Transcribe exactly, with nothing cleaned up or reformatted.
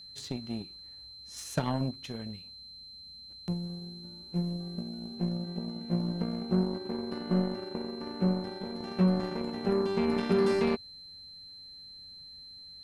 C D, Sound Journey.